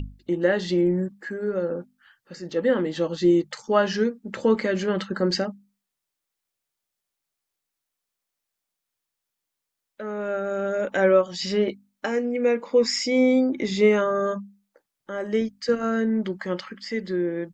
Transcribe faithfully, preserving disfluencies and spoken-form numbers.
Et là, j'ai eu que, euh, enfin, c'est déjà bien, mais genre, j'ai trois jeux, ou trois ou quatre jeux, un truc comme ça. Euh, alors, j'ai Animal Crossing, j'ai un, un Layton, donc un truc, tu sais, de,